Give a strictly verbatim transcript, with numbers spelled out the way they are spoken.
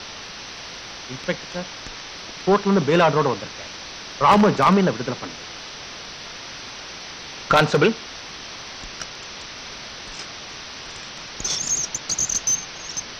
Inspector sir, கோர்ட்ல இருந்து fail ஆர்டரோட வந்திருக்கேன். ராம ஜாமீன்ல விடுதலை பண்ணு. கான்ஸ்டபிள்,